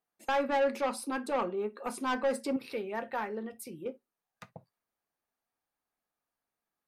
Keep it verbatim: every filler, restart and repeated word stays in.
Bethau fel dros Nadolig os nag oes dim lle ar gael yn y tŷ?